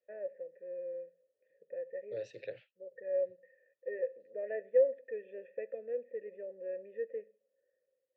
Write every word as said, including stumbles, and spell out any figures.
Ah, c'est un peu c'est pas terrible. Ouais, c'est clair. Donc, euh, euh, dans la viande, ce que je fais quand même, c'est les viandes mijotées.